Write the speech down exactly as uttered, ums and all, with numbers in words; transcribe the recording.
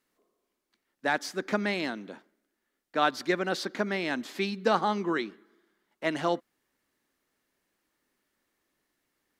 That's the command. God's given us a command. Feed the hungry and help